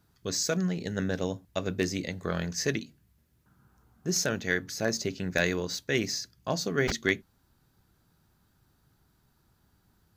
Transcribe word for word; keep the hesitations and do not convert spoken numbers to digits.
was suddenly in the middle of a busy and growing city. This cemetery, besides taking valuable space, also raised great